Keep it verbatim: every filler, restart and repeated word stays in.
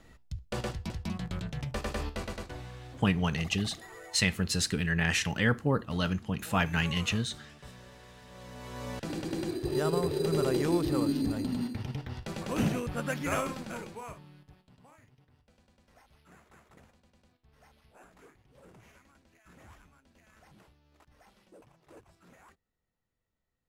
zero point one inches. San Francisco International Airport, eleven point five nine inches.